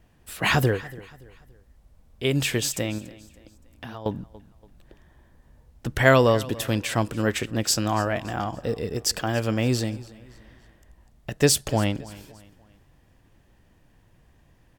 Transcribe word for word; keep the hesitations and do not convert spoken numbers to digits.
rather interesting how the parallels between Trump and Richard Nixon are right now. It, it's kind of amazing. At this point,